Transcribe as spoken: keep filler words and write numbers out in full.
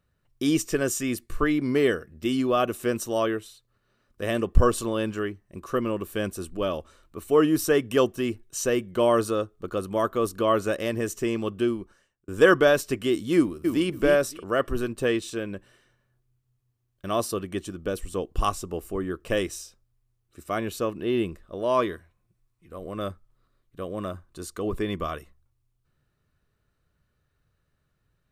East Tennessee's premier D U I defense lawyers. They handle personal injury and criminal defense as well. Before you say guilty, say Garza, because Marcos Garza and his team will do their best to get you the best representation and also to get you the best result possible for your case. If you find yourself needing a lawyer, you don't want to you don't want to just go with anybody.